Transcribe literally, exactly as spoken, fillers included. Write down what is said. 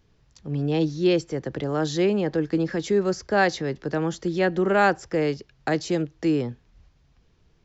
У меня есть это приложение, только не хочу его скачивать, потому что я дурацкая, а чем ты?